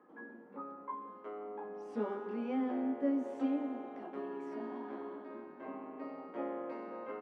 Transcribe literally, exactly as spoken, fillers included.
sonriente sin camisa.